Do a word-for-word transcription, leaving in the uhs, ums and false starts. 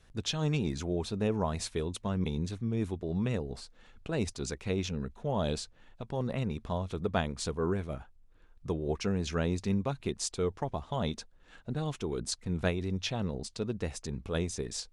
The Chinese water their rice fields by means of movable mills, placed as occasion requires, upon any part of the banks of a river. The water is raised in buckets to a proper height, and afterwards conveyed in channels to the destined places.